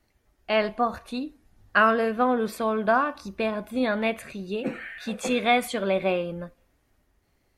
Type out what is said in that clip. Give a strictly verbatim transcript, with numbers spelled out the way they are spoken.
Elle partit, enlevant le soldat qui perdit un étrier qui tirait sur les rênes.